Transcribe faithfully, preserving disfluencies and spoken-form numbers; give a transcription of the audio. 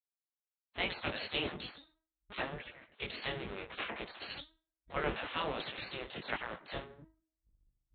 Thanks for the stamps. And it's sending me packets. What are the follows received at Charlton?